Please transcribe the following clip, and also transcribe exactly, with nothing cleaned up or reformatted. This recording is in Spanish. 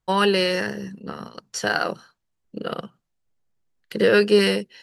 Ole, no, chao. No, creo que